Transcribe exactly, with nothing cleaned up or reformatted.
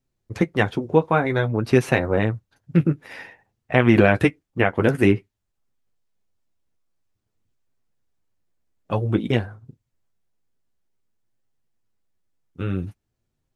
Thích nhạc Trung Quốc quá, anh đang muốn chia sẻ với em. Em thì là thích nhạc của nước gì? Âu Mỹ à? Ừ.